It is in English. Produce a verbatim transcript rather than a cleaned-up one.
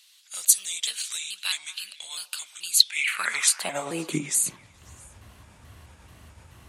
alternatively by making oil companies pay for external leases.